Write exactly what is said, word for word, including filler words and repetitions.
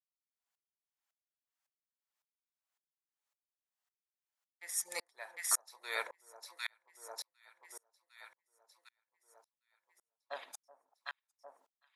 Kesinlikle katılıyorum. Evet.